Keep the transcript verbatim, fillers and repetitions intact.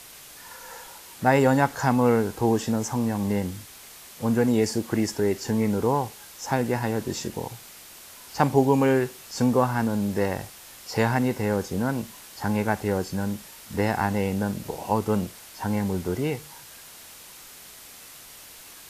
나의 연약함을 도우시는 성령님, 온전히 예수 그리스도의 증인으로 살게 하여 주시고 참 복음을 증거하는데 제한이 되어지는, 장애가 되어지는 내 안에 있는 모든 장애물들이